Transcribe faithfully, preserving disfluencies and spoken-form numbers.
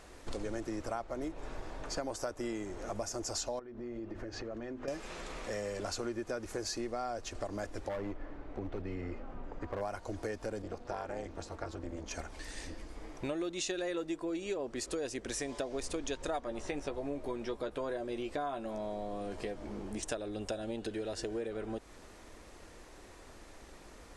ovviamente di Trapani. Siamo stati abbastanza solidi difensivamente e la solidità difensiva ci permette poi appunto di, di provare a competere, di lottare e in questo caso di vincere. Non lo dice lei, lo dico io, Pistoia si presenta quest'oggi a Trapani senza comunque un giocatore americano che, vista l'allontanamento di Olaseguere per motivi